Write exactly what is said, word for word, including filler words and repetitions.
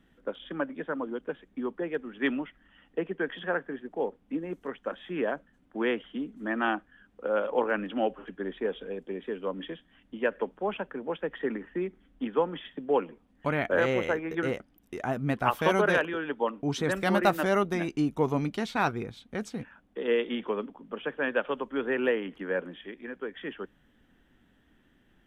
Σημαντικές αρμοδιότητες, η οποία για τους Δήμους έχει το εξής χαρακτηριστικό. Είναι η προστασία που έχει με ένα ε, οργανισμό όπως υπηρεσίες, υπηρεσίες δόμησης για το πώς ακριβώς θα εξελιχθεί η δόμηση στην πόλη. Ωραία. Ε, πώς θα γίνει... ε, ε, μεταφέρονται... Αυτό το εργαλείο, λοιπόν, ουσιαστικά μεταφέρονται να... οι οικοδομικές άδειες, έτσι. Ε, η οικοδομ... Προσέξτε να δείτε, αυτό το οποίο δεν λέει η κυβέρνηση είναι το εξής.